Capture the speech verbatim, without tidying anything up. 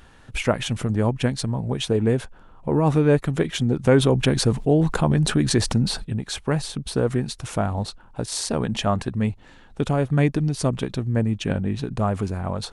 abstraction from the objects among which they live, or rather their conviction that those objects have all come into existence in express subservience to fowls, has so enchanted me that I have made them the subject of many journeys at divers hours.